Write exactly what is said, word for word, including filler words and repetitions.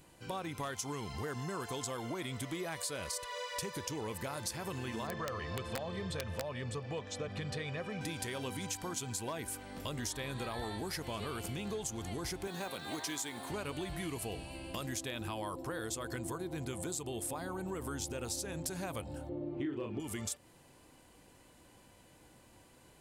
Body Parts Room, where miracles are waiting to be accessed. Take a tour of God's heavenly library with volumes and volumes of books that contain every detail of each person's life. Understand that our worship on earth mingles with worship in heaven, which is incredibly beautiful. Understand how our prayers are converted into visible fire and rivers that ascend to heaven. Hear the moving